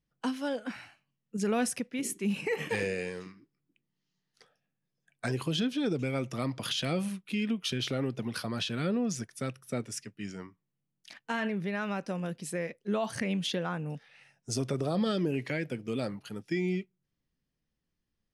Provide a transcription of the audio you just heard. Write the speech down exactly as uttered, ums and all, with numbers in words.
אבל זה לא אסקפיסטי. אני חושב שלדבר על טראמפ עכשיו, כאילו, כשיש לנו את המלחמה שלנו, זה קצת קצת אסקפיזם. אה, אני מבינה מה אתה אומר, כי זה לא החיים שלנו. זאת הדרמה האמריקאית הגדולה, מבחינתי,